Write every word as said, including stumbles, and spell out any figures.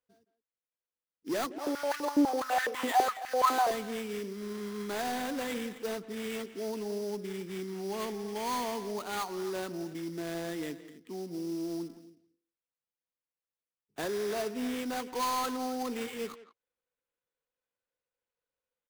يقولون بأفواههم ما ليس في قلوبهم والله أعلم بما يكتمون الذين قالوا لإخوانهم